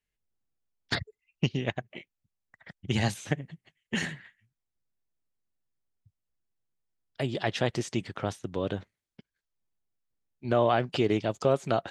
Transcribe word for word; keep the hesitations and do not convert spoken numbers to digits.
Yeah. Yes. I I tried to sneak across the border. No, I'm kidding. Of course not.